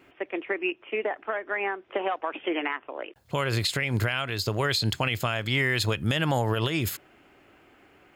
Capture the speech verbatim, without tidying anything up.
to contribute to that program to help our student athletes. Florida's extreme drought is the worst in twenty-five years with minimal relief.